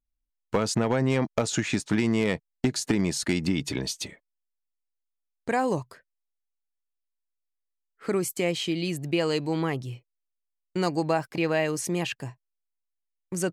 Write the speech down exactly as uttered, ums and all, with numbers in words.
по основаниям осуществления экстремистской деятельности. Пролог. Хрустящий лист белой бумаги. На губах кривая усмешка. В затылке